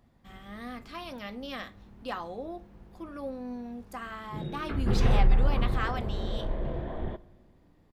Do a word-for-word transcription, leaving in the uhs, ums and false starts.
อ่าถ้าอย่างนั้นเนี่ยเดี๋ยวคุณลุงจะได้วีลแชร์ไปด้วยนะคะวันนี้